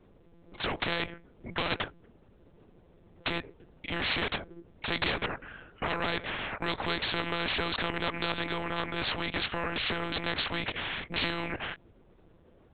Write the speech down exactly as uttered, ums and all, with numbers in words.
It's okay, but get your shit together. Alright, real quick, some uh, shows coming up. Nothing going on this week as far as shows. Next week, June